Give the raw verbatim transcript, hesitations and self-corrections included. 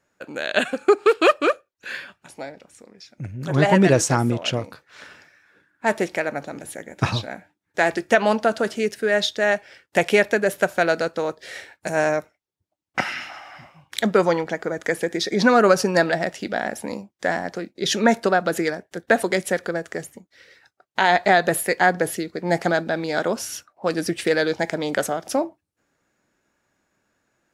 Ne. Azt nagyon rosszul visel. Uh-huh. Olyankor mire számít csak? Hát egy kellemetlen beszélgetésre. Aha. Tehát, hogy te mondtad, hogy hétfő este, te kérted ezt a feladatot, ebből vonjunk le következtetés. És nem arról van, hogy nem lehet hibázni. Tehát, hogy, és megy tovább az élet. Tehát be fog egyszer következni. Elbeszél, átbeszéljük, hogy nekem ebben mi a rossz, hogy az ügyfél előtt nekem ég az arcom.